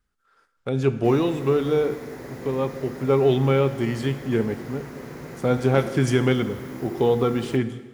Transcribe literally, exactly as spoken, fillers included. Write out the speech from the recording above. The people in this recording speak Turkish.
Bence boyoz böyle bu kadar popüler olmaya değecek bir yemek mi? Sence herkes yemeli mi? Bu konuda bir şey